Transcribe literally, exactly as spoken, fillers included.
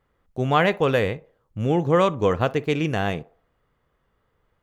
কুমাৰে কলে মোৰ ঘৰত গঢ়া টেকেলি নাই